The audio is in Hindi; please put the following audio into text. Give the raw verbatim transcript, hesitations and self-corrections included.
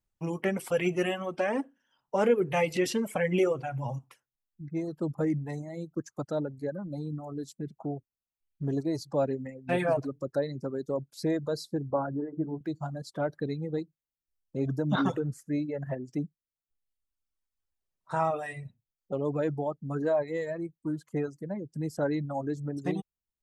ग्लूटेन फ्री ग्रेन होता है और डाइजेशन फ्रेंडली होता है बहुत। ये तो भाई नया ही कुछ पता लग गया ना, नई नॉलेज मेरे को मिल गई इस बारे में। ये सही तो बात मतलब पता ही नहीं था भाई। तो अब से बस फिर बाजरे की रोटी खाना स्टार्ट करेंगे भाई, एकदम है। Gluten free and healthy. हाँ भाई। चलो भाई, बहुत मजा आ गया यार ये क्विज खेल के ना, इतनी सारी नॉलेज मिल गई।